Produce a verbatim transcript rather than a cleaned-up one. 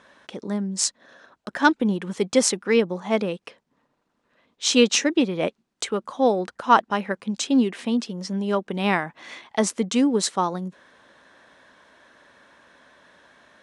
limbs, accompanied with a disagreeable headache. She attributed it to a cold caught by her continued faintings in the open air as the dew was falling.